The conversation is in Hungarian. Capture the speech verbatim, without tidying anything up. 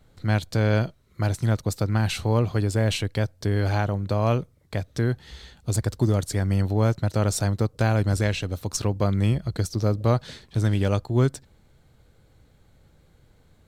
mert már ezt nyilatkoztad máshol, hogy az első kettő-három dal, kettő, az neked kudarc élmény volt, mert arra számítottál, hogy már az elsőbe fogsz robbanni a köztudatba, és ez nem így alakult.